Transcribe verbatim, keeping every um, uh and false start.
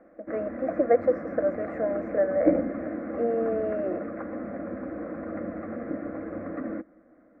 Като и ти си вече с различно мислене и